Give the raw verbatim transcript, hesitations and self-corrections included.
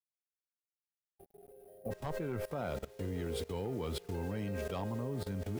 A popular fad a few years ago was to arrange dominoes into